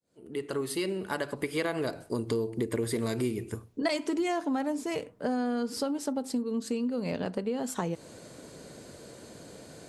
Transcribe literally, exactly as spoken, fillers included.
diterusin, ada kepikiran nggak untuk diterusin lagi gitu? Nah itu dia kemarin sih uh, suami sempat singgung-singgung ya, kata dia saya